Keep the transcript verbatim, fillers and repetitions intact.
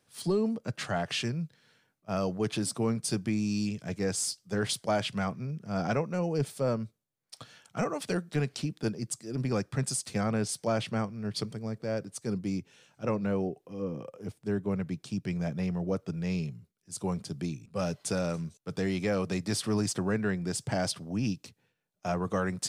Flume attraction, uh, which is going to be, I guess, their Splash Mountain. Uh, I don't know if um, I don't know if they're going to keep the. It's going to be like Princess Tiana's Splash Mountain or something like that. It's going to be. I don't know uh, if they're going to be keeping that name or what the name is going to be. But um, but there you go. They just released a rendering this past week uh, regarding